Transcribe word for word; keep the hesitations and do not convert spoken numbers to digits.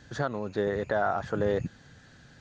বোঝানো যে এটা আসলে